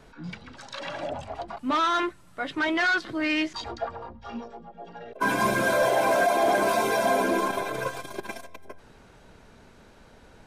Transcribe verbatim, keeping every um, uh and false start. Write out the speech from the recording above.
Mom, brush my nose, please.